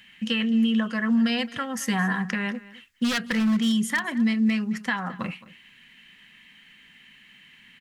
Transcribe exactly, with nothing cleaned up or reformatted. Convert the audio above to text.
que ni lo que era un metro, o sea, nada que ver. Y aprendí, ¿sabes? Me, me gustaba, pues.